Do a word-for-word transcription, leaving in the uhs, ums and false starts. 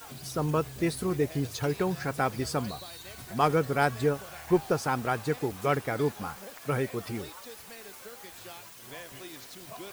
सम्बत तेस्रोदेखि छैटौँ शताब्दीसम्म मगध राज्य गुप्त साम्राज्यको गढका रूपमा रहेको थियो।